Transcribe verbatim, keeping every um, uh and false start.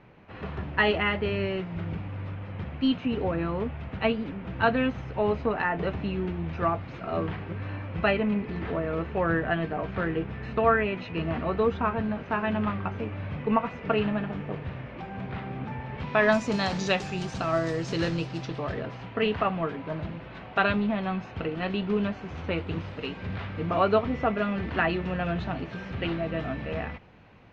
I added tea tree oil. I others also add a few drops of vitamin E oil for ano daw, for like storage, ganyan. Although sa akin, sa akin naman kasi, kung makaspray naman ako ito. Parang sina Jeffree Star, sila Nikki Tutorials. Spray pa more, ganun. Paramihan ng spray. Naligo na sa setting spray. Diba? Although kasi sobrang layo mo naman siyang isi-spray na ganun. Kaya,